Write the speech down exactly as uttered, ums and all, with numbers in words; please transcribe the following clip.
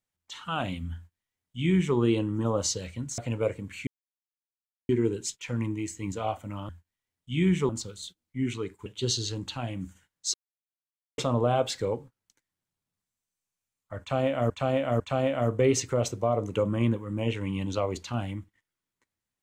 time, usually in milliseconds. Talking about a computer that's turning these things off and on, usually, so it's usually quick, just as in time. So on a lab scope, our time, our time, our time, our base across the bottom, the domain that we're measuring in, is always time.